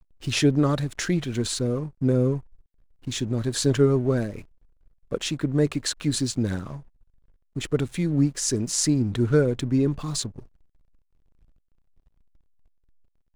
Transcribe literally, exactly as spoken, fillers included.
He should not have treated her so, no, he should not have sent her away, but she could make excuses now, which but a few weeks since seemed to her to be impossible.